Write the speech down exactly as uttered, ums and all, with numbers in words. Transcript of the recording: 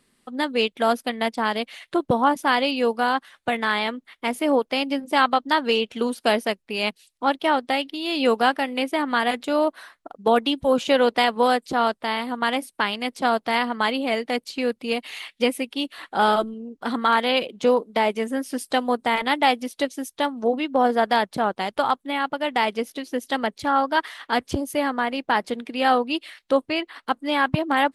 अपना weight loss करना चाह रहे हैं तो बहुत सारे योगा प्राणायाम ऐसे होते हैं जिनसे आप अपना वेट लूज कर सकती है। और क्या होता है कि ये योगा करने से हमारा जो बॉडी पोस्चर होता है वो अच्छा होता है, हमारा स्पाइन अच्छा होता है, हमारी हेल्थ अच्छी होती है। जैसे कि अम, हमारे जो डाइजेशन सिस्टम होता है ना, डाइजेस्टिव सिस्टम, वो भी बहुत ज्यादा अच्छा होता है। तो अपने आप अगर डाइजेस्टिव सिस्टम अच्छा होगा, अच्छे से हमारी पाचन क्रिया होगी, तो फिर अपने आप ही हमारा